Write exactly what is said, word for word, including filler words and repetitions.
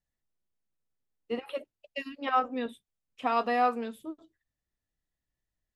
Dedim kesinlikle dedim yazmıyorsun. Kağıda yazmıyorsun.